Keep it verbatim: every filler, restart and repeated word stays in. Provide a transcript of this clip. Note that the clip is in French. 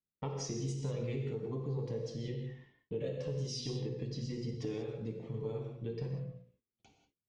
Marx est distinguée comme représentative de la tradition des petits éditeurs, des coureurs de talent.